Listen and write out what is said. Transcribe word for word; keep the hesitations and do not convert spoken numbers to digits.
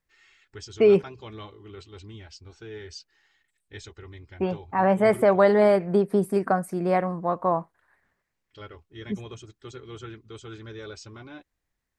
pues se solapan sí. con lo, los, los mías. Entonces, eso, pero me encantó. Sí, a veces se vuelve difícil conciliar un poco. Claro, y eran como dos, dos, dos, dos horas y media a la semana.